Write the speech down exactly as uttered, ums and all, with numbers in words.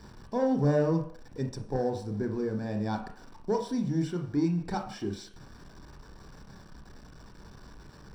Oh well, interposed the bibliomaniac, what's the use of being captious?